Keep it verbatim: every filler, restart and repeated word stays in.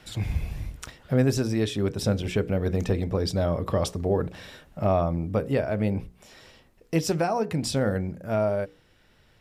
I mean, this is the issue with the censorship and everything taking place now across the board. Um, but yeah, I mean, it's a valid concern. Uh,